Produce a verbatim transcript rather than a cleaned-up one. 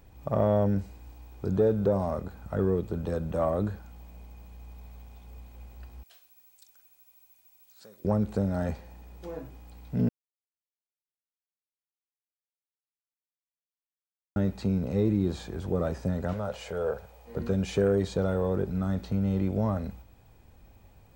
Um, the dead dog. I wrote the dead dog. One thing I... When? nineteen eighty is, is what I think. I'm not sure. But then Sherry said I wrote it in nineteen eighty-one.